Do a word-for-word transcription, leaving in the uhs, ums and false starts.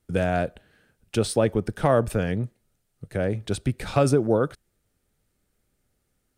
that just like with the carb thing, okay, just because it works